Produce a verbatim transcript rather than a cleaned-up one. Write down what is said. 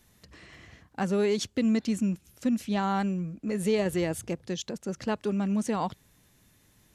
Also ich bin mit diesen fünf Jahren sehr, sehr skeptisch, dass das klappt. Und man muss ja auch